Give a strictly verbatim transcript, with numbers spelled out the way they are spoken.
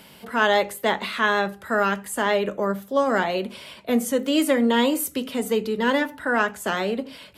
products that have peroxide or fluoride. And so these are nice because they do not have peroxide.